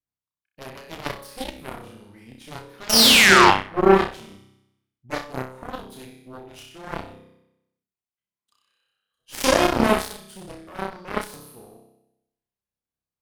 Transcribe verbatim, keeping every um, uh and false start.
And the N L T version reads, your kind will reward you, but your cruelty will destroy you. Show mercy to the unmerciful,